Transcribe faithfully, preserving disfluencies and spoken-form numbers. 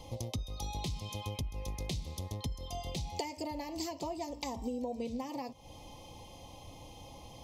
แต่กระนั้นค่ะก็ยังแอบมีโมเมนต์น่ารัก